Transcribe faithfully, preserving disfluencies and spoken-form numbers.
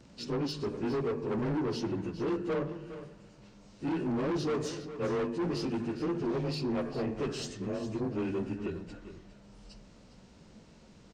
статистика променлива солiditeta i najzad relativno soliditetu u odnosu na kontekst, na druge identitete.